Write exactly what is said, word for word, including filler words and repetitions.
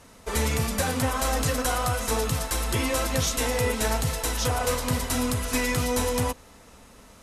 Nađem razlog i objašnjenja, čarobnu kutiju.